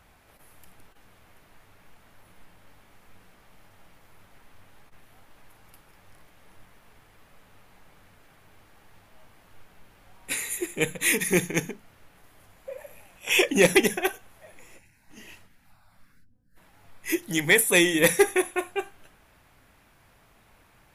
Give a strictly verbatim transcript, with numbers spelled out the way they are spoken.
Nhớ nhớ như Messi vậy.